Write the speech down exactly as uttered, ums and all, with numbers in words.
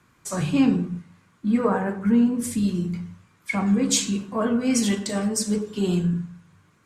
For him, you are a green field, from which he always returns with game.